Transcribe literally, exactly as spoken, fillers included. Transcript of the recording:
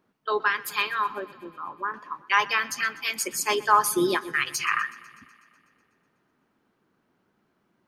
老闆請我去銅鑼灣唐街間餐廳食西多士飲奶茶